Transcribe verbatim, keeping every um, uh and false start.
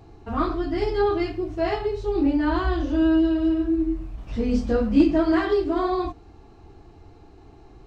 Vendre des denrées pour faire vivre son ménage. Christophe dit en arrivant.